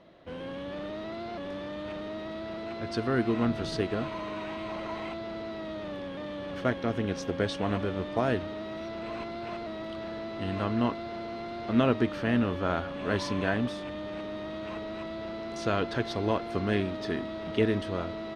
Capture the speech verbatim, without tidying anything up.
It's a very good one for Sega. In fact, I think it's the best one I've ever played. And I'm not, I'm not a big fan of uh, racing games. So it takes a lot for me to get into a